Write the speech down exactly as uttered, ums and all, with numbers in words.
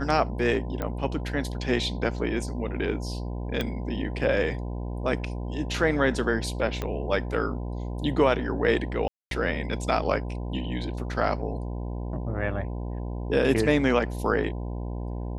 are not big. You know, public transportation definitely isn't what it is in the U K. Like, train rides are very special. Like, they're, you go out of your way to go on the train. It's not like you use it for travel. Really? Yeah, it's Good. mainly like freight.